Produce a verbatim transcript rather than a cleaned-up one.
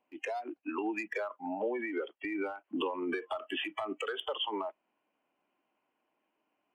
musical, lúdica, muy divertida, donde participan tres personajes